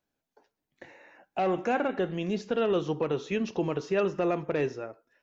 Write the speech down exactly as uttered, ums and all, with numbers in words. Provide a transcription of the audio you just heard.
El càrrec administra les operacions comercials de l'empresa.